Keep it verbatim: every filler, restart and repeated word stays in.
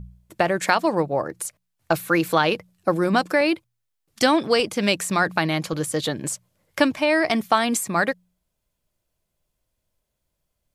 better travel rewards, a free flight, a room upgrade? Don't wait to make smart financial decisions. Compare and find smarter